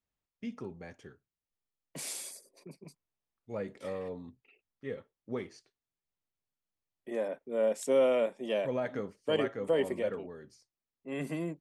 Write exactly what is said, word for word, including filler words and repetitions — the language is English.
Fecal matter. Like, um, yeah, waste. Yeah, that's uh, yeah, For lack of for very lack of very um, better forgettable. words. Hmm